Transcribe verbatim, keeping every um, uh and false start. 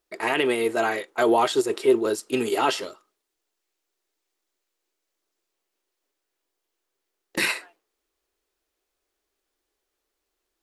anime that I, I watched as a kid was Inuyasha.